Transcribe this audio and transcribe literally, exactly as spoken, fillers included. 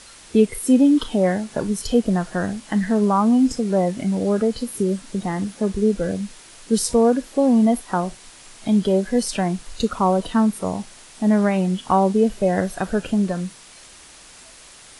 The exceeding care that was taken of her, and her longing to live in order to see again her Blue-Bird, restored Florina's health, and gave her strength to call a council and arrange all the affairs of her kingdom.